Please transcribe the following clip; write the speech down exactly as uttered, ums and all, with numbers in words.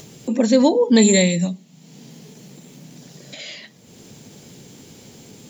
ऊपर से वो नहीं रहेगा।